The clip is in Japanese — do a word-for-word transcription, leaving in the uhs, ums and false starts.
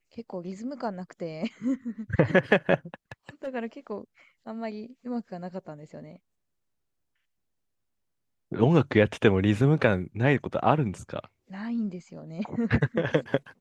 結構リズム感なくてだから結構あんまりうまくはなかったんですよね。音楽やっててもリズム感ないことあるんですか？ないんですよね